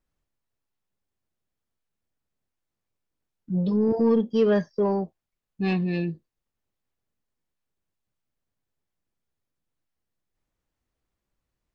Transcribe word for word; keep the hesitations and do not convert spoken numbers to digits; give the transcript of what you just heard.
दूर की वस्तुओं। हम्म हम्म।